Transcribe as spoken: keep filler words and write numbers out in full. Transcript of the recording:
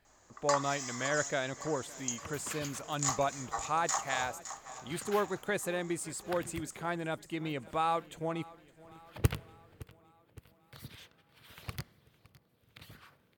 Football Night in America, and of course the Chris Sims Unbuttoned podcast. I used to work with Chris at N B C Sports. He was kind enough to give me about twenty